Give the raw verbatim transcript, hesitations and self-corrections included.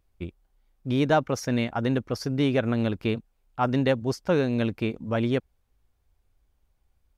ഗീതാ പ്രസ്സിന് അതിൻ്റെ പ്രസിദ്ധീകരണങ്ങൾക്ക്, അതിൻ്റെ പുസ്തകങ്ങൾക്ക് വലിയ